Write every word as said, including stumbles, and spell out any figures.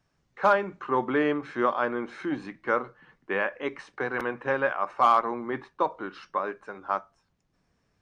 Kein Problem für einen Physiker, der experimentelle Erfahrung mit Doppelspalten hat.